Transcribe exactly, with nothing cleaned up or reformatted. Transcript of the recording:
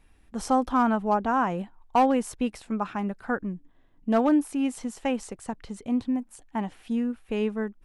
The Sultan of Wadai always speaks from behind a curtain. No one sees his face except his intimates and a few favored